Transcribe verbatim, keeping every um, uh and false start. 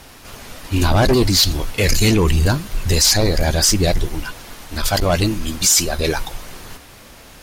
Navarrerismo ergel hori da desagerrarazi behar duguna, Nafarroaren minbizia delako.